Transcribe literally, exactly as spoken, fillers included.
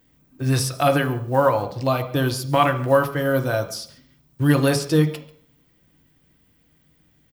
this other world. Like there's Modern Warfare that's realistic,